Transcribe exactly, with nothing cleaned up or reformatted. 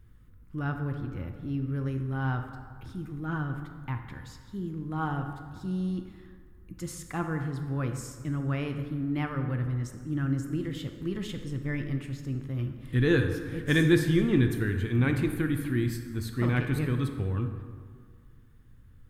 love what he did. He really loved, he loved actors. He loved, he discovered his voice in a way that he never would have in his, you know, in his leadership. Leadership is a very interesting thing. It is. It's, and in this union, it's very, in nineteen thirty-three, the Screen okay, Actors Guild is born.